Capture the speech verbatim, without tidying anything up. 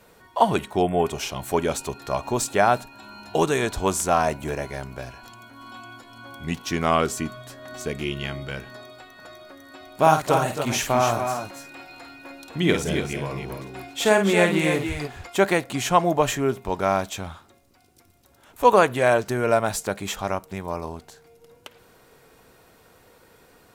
Ahogy komótosan fogyasztotta a kosztját, odajött hozzá egy öreg ember. Mit csinálsz itt, szegény ember? Vágtam egy kis fát. Mi az ennivaló? Semmi egyéb, csak egy kis hamuba sült pogácsa. Fogadja el tőlem ezt a kis harapnivalót.